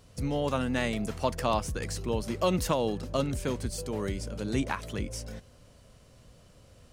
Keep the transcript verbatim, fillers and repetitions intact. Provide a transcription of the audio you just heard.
More Than a Name, the podcast that explores the untold, unfiltered stories of elite athletes